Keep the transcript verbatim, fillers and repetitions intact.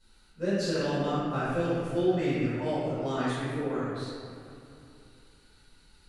Then said Alma, I felt the full meaning of all that lies before us.